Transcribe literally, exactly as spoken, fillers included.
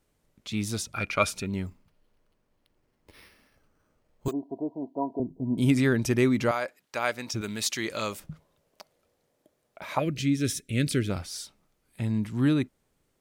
Jesus, I trust in you. Well, these petitions don't get any easier, and today we dry, dive into the mystery of how Jesus answers us and really